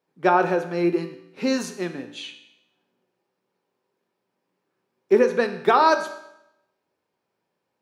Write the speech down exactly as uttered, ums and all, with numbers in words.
God has made in His image. It has been God's